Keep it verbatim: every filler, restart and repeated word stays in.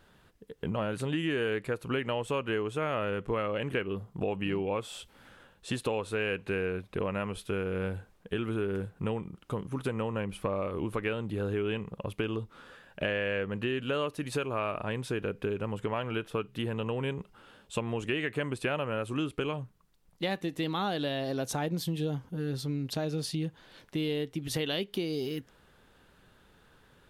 Når jeg sådan lige kaster blikken over, så er det jo så på angrebet, hvor vi jo også sidste år sagde, at øh, det var nærmest øh, elleve nogen, fuldstændig no-names fra, ud fra gaden, de havde hævet ind og spillet. Uh, men det lader også til, at de selv har, har indset, at uh, der måske mangler lidt, så de henter nogen ind, som måske ikke er kæmpe stjerner, men er solide spillere. Ja, det, det er meget eller, eller Titans, synes jeg, øh, som Thijs også siger. Det, de betaler ikke... Øh,